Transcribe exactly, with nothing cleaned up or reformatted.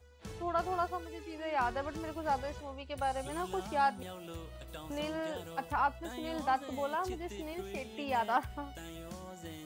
थोड़ा थोड़ा सा मुझे चीजें याद है, बट मेरे को ज्यादा इस मूवी के बारे में ना कुछ याद नहीं। सुनील, अच्छा आपने सुनील दत्त बोला, मुझे सुनील शेट्टी याद आ